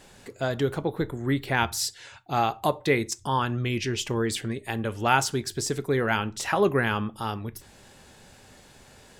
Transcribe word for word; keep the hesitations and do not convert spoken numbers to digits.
Uh, do a couple quick recaps, uh, updates on major stories from the end of last week, specifically around Telegram, um, which